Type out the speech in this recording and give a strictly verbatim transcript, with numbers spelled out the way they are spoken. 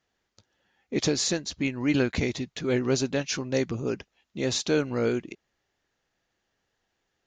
It has since been relocated to a residential neighbourhood near Stone Road.